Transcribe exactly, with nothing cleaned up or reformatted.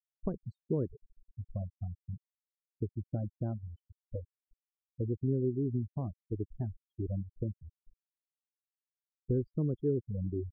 "Quite destroyed it," replied Constance, with decided soundness of face, as if nearly losing heart for the task she had undertaken. "There is so much ill to envy,"